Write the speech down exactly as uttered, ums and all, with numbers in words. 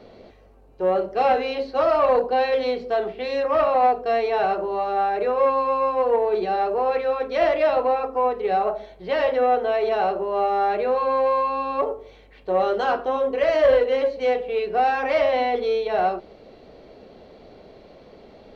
Только высокой листом широко я говорю, я говорю, дерево кудряво, зеленое говорю, что на том древе свечи горели я.